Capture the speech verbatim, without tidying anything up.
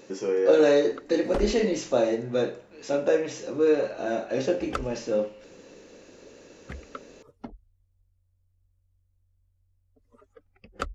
So, yeah. Alright, teleportation is fine, but sometimes apa, uh, I also think to myself,